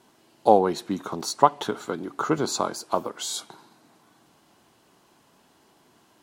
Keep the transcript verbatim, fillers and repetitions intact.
Always be constructive when you criticize others.